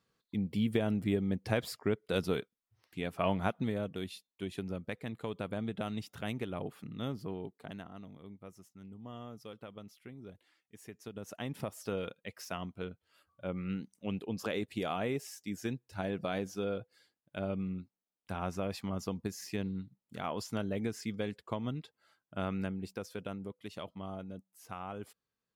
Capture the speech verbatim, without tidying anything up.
in die werden wir mit TypeScript, also die Erfahrung hatten wir ja durch, durch unseren Backend-Code, da wären wir da nicht reingelaufen, ne? So, keine Ahnung, irgendwas ist eine Nummer, sollte aber ein String sein. Ist jetzt so das einfachste Example. Ähm, und unsere A P Is, die sind teilweise ähm, da, sag ich mal, so ein bisschen ja aus einer Legacy-Welt kommend, ähm, nämlich, dass wir dann wirklich auch mal eine Zahl